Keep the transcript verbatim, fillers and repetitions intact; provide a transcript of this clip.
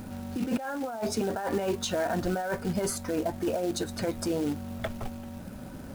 He began writing about nature and American history at the age of thirteen.